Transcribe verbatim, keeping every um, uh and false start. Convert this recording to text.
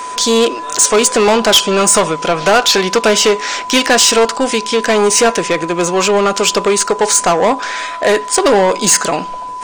Taki swoisty montaż finansowy, prawda? Czyli tutaj się kilka środków i kilka inicjatyw jak gdyby złożyło na to, że to boisko powstało. Co było iskrą?